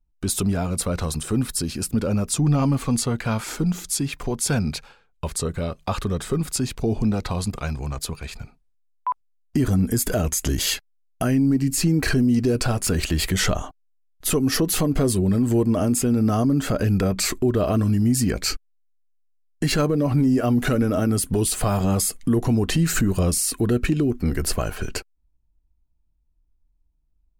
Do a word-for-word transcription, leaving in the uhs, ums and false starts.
Bis zum Jahre zweitausendfünfzig ist mit einer Zunahme von ca. fünfzig Prozent auf ca. achthundertfünfzig pro hunderttausend Einwohner zu rechnen. Irren ist ärztlich. Ein Medizinkrimi, der tatsächlich geschah. Zum Schutz von Personen wurden einzelne Namen verändert oder anonymisiert. Ich habe noch nie am Können eines Busfahrers, Lokomotivführers oder Piloten gezweifelt.